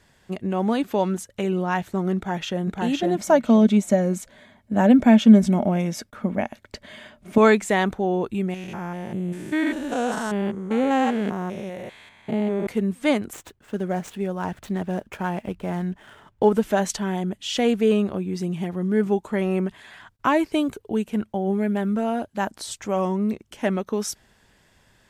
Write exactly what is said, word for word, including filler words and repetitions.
It normally forms a lifelong impression, impression. Even if psychology says that impression is not always correct. For example, you may be convinced for the rest of your life to never try again, or the first time shaving or using hair removal cream. I think we can all remember that strong chemical